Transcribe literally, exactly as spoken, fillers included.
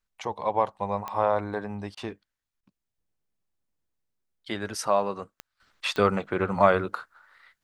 Çok abartmadan hayallerindeki geliri sağladın. İşte örnek veriyorum aylık